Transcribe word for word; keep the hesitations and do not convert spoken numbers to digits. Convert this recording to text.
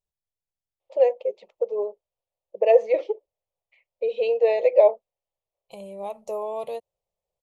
né? Que é típico do, do Brasil. E rindo é legal. É, eu adoro.